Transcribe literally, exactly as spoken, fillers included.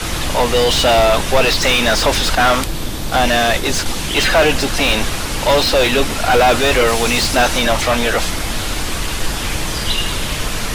all those uh, water stain and soft scum, and uh, it's it's harder to clean. Also, it looks a lot better when it's nothing in front of your